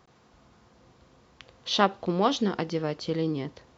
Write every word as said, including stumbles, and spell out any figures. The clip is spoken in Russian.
шапку можно одевать или нет